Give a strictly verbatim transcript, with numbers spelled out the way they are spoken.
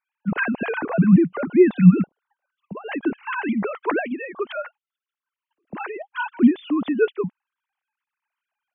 मान्छेहरू प्रक्रियासँग मलाई त साह्रै डर पो लागिरहेको छ। मैले आफूले सोचे जस्तो